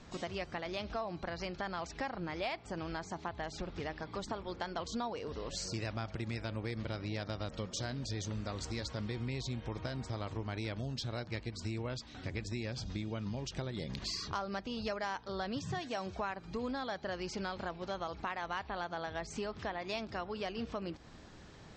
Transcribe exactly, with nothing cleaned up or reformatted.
Coteria calellenca on presenten els carnellets en una safata sortida que costa al voltant dels nou euros. I demà, primer de novembre, diada de Tots Sants, és un dels dies també més importants de la romeria Montserrat, que aquests dies, que aquests dies viuen molts calellencs. Al matí hi haurà la missa i a un quart d'una la tradicional rebuda del pare abat a la delegació calellenca. Avui a l'Infomit